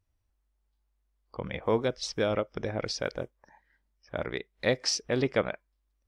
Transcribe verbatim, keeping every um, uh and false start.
Kom ihåg att vi ska göra på det här sättet. Så har vi x är lika med